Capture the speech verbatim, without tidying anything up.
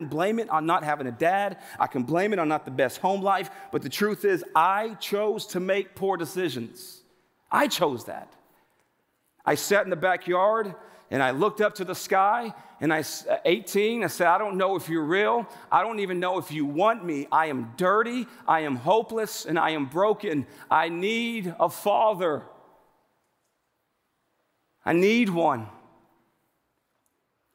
blame it on not having a dad. I can blame it on not the best home life. But the truth is, I chose to make poor decisions. I chose that. I sat in the backyard and I looked up to the sky, and I, eighteen, I said, I don't know if you're real. I don't even know if you want me. I am dirty, I am hopeless, and I am broken. I need a father. I need one.